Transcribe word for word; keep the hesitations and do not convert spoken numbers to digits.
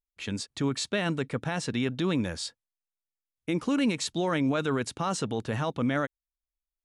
actions to expand the capacity of doing this, including exploring whether it's possible to help America